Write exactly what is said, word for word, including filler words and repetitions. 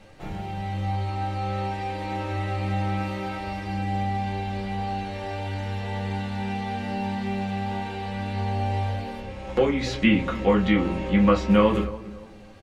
Before you speak or do, you must know the